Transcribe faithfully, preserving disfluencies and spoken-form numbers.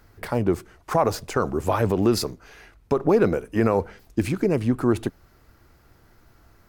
kind of Protestant term, revivalism. But wait a minute, you know, if you can have Eucharistic